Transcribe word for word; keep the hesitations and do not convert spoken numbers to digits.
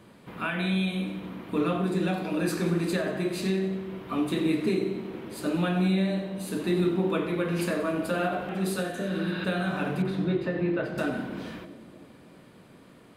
आणि कोल्हापूर जिल्हा काँग्रेस कमिटीचे अध्यक्ष आमचे नेते सन्माननीय सतेज उर्फ बट्टी पाटील साहेबांचा दिवसाच्या निमित्तानं हार्दिक शुभेच्छा देत असताना